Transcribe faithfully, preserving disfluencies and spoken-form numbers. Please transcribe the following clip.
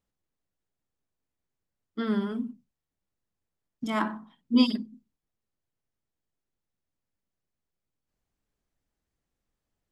Mhm. Ja, nee.